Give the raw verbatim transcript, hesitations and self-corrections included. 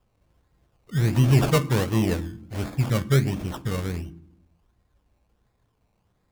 Je disais ça pour rire, je suis un peu désespéré.